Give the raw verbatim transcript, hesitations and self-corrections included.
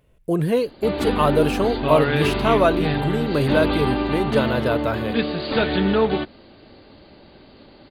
उन्हें उच्च आदर्शों और निष्ठा वाली गुणी महिला के रूप में जाना जाता है।